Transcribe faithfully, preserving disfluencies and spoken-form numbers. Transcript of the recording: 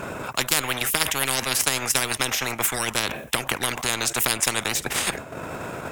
again, when you factor in all those things that I was mentioning before that don't get lumped in as defense entities,